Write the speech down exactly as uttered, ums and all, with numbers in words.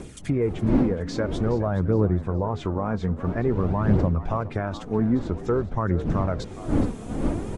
P H Media accepts no liability for loss arising from any reliance on the podcast or use of third parties' products.